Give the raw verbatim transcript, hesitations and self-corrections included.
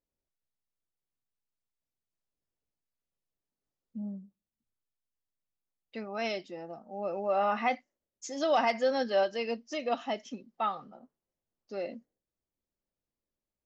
嗯。对，我也觉得，我我还其实我还真的觉得这个这个还挺棒的。对，